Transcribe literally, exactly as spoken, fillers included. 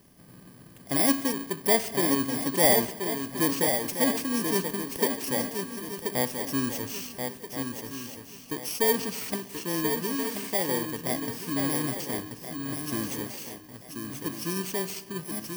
And I think the best believer he does gives a totally different picture of Jesus, that shows us something really solid about the humanity of Jesus, the Jesus who had